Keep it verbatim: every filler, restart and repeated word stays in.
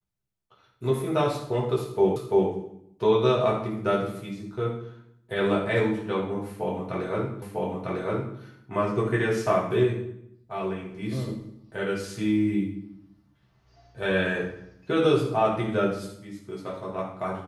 No fim das contas, pô, pô, toda atividade física, ela é útil de alguma forma, tá ligado? Forma, tá ligado? Mas o que eu queria saber, além disso, Hum. era se é, que outras atividades físicas, relacionadas à cardio